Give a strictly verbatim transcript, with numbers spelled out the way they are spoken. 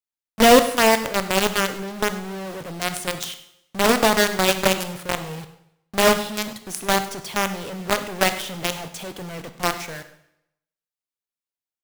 No friend or neighbor lingered near with a message. No letter lay waiting for me. No hint was left to tell me in what direction they had taken their departure.